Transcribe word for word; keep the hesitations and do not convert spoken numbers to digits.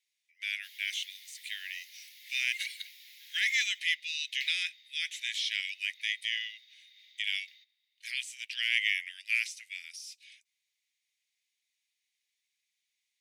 matter of national security, but regular people do not watch this show like they do, you know, House of the Dragon or Last of Us.